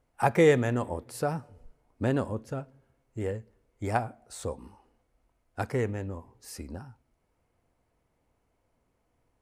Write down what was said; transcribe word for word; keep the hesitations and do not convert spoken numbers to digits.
Aké je meno Otca? Meno Otca je Ja som. Aké je meno Syna?